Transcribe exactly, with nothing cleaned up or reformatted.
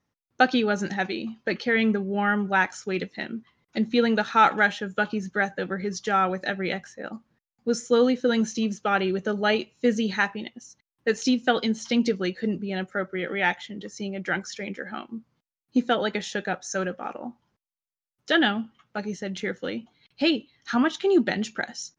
Bucky wasn't heavy, but carrying the warm, lax weight of him, and feeling the hot rush of Bucky's breath over his jaw with every exhale, was slowly filling Steve's body with a light, fizzy happiness that Steve felt instinctively couldn't be an appropriate reaction to seeing a drunk stranger home. He felt like a shook-up soda bottle. "Dunno," Bucky said cheerfully. "Hey, how much can you bench press?